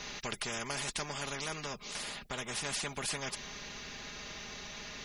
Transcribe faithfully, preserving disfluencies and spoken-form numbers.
porque además estamos arreglando para que sea cien por ciento